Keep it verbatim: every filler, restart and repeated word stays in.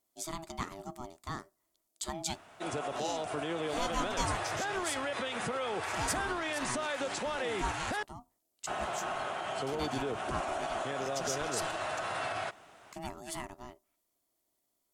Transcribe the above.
이 사람이 근데 알고 보니까 전직 at the ball for nearly eleven minutes. Henry ripping through. Henry inside the twenty. So what would you do? Hand it off to Henry. 근데 여기서 여러분